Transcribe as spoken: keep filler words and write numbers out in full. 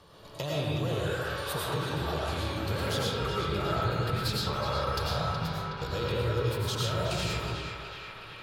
And rare for people like you, there's a great diamond pizza bar in town that they get ready from scratch.